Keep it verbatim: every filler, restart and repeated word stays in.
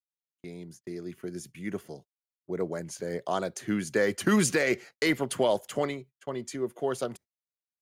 games daily for this beautiful Widow Wednesday on a Tuesday. Tuesday, April twelfth, twenty twenty-two. Of course, I'm